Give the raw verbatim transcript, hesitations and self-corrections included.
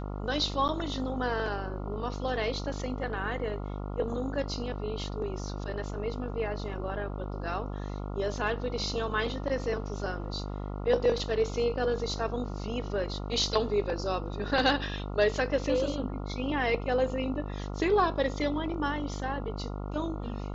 Nós fomos numa, numa floresta centenária, eu nunca tinha visto isso. Foi nessa mesma viagem agora a Portugal, e as árvores tinham mais de trezentos anos. Meu Deus, parecia que elas estavam vivas. Estão vivas, óbvio. Mas só que a sensação Sim. que tinha é que elas ainda, sei lá, pareciam animais, sabe? De tão...